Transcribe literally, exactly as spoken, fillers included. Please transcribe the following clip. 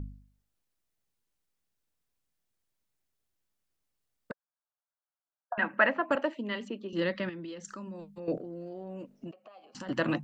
Bueno, para esa parte final sí quisiera que me envíes como un detalles alternativos